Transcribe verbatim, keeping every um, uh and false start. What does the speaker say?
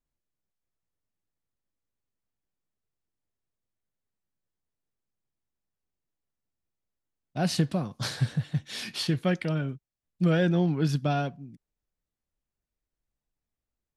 Ah, je sais pas, hein. Je sais pas quand même. Ouais, non, moi, c'est pas.